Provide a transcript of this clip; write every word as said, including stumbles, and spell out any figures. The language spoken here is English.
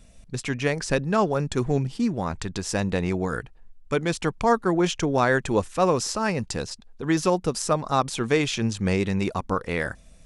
Mister Jenks had no one to whom he wanted to send any word, but Mister Parker wished to wire to a fellow scientist the result of some observations made in the upper air.